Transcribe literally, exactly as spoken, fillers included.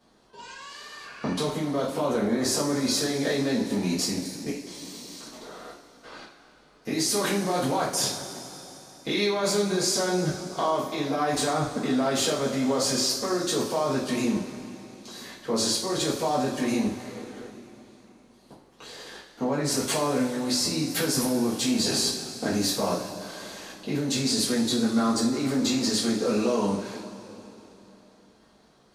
I'm talking about fathering. There's somebody saying amen to me, it seems to be. He's talking about what? He wasn't the son of Elijah, Elisha, but he was a spiritual father to him. It was a spiritual father to him. And what is the fathering? We see first of all of Jesus and his father. Even Jesus went to the mountain, even Jesus went alone.